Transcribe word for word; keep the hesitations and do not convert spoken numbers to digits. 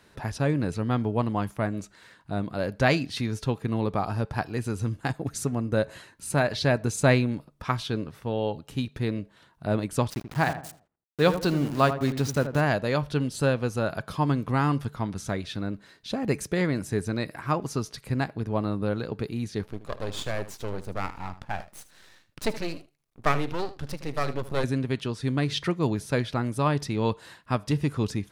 pet owners. I remember one of my friends um, at a date, she was talking all about her pet lizards and met with someone that shared the same passion for keeping um, exotic pets. They often, like we just said there, they often serve as a, a common ground for conversation and shared experiences, and it helps us to connect with one another a little bit easier if we've got those shared stories about our pets. Particularly valuable, particularly valuable for those individuals who may struggle with social anxiety or have difficulty